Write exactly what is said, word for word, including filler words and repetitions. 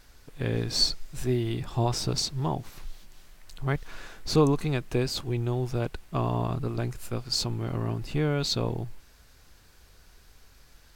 is the horse's mouth, right? So looking at this, we know that uh, the length of is somewhere around here, so